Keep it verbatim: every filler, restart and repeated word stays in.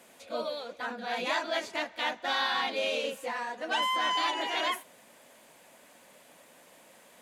Там два яблочка катались, два сахарных